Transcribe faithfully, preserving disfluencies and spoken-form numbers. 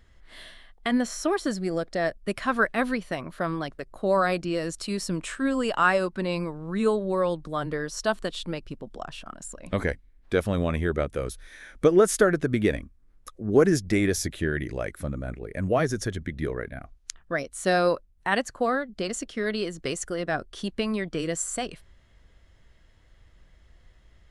And the sources we looked at, they cover everything from like the core ideas to some truly eye-opening, real-world blunders, stuff that should make people blush, honestly. Okay, definitely want to hear about those. But let's start at the beginning. What is data security like fundamentally, and why is it such a big deal right now? Right, so at its core, data security is basically about keeping your data safe.